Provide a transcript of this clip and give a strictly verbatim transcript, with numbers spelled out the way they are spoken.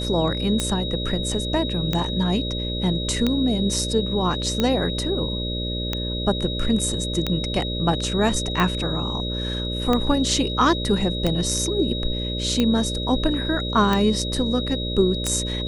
floor inside the princess' bedroom that night, and two men stood watch there too. But the princess didn't get much rest after all, for when she ought to have been asleep, she must open her eyes to look at Boots